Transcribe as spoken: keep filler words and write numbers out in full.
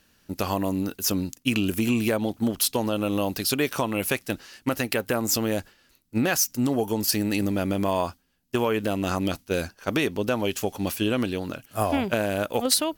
inte har någon som illvilja mot motståndaren eller någonting. Så det är Conor-effekten. Men jag tänker att den som är mest någonsin inom M M A, det var ju den när han mötte Khabib och den var ju två komma fyra miljoner. Ja. Mm. Eh, och, och så